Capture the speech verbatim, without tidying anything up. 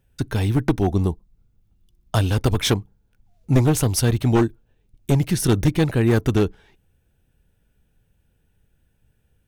കൈവിട്ടു പോകുന്നു. അല്ലാത്തപക്ഷം നിങ്ങൾ സംസാരിക്കുമ്പോൾ എനിക്ക് ശ്രദ്ധിക്കാൻ കഴിയാത്തത്